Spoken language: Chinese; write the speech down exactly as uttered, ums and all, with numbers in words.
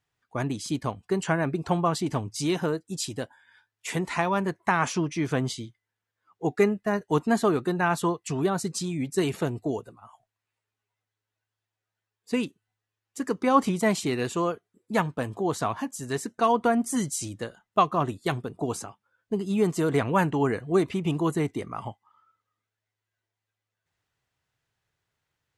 管理系统跟传染病通报系统结合一起的全台湾的大数据分析。我跟大我那时候有跟大家说，主要是基于这一份过的嘛。所以这个标题在写的说样本过少，它指的是高端自己的报告里样本过少，那个医院只有两万多人，我也批评过这一点嘛吼。